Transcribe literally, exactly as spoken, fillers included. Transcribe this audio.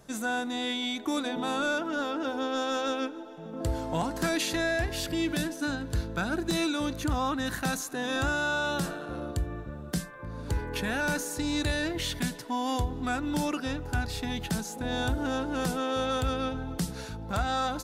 زن ای گل من آتش عشقی بزن بر دل و جان خسته ام که اسیر عشق تو من مرغ پر شکسته ام.